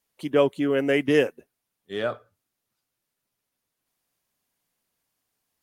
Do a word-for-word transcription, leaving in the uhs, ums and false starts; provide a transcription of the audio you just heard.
Kidoku, and they did. Yep.